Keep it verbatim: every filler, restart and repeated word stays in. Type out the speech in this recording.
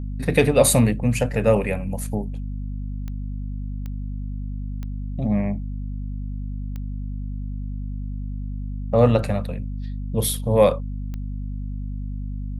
كده كده أصلا بيكون بشكل دوري يعني المفروض. مم. أقول لك أنا طيب. بص هو